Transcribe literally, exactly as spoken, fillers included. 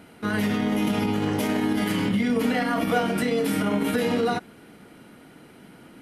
You never did something like